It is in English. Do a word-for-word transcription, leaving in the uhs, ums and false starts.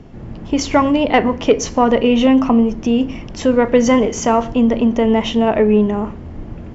He strongly advocates for the Asian community to represent itself in the international arena.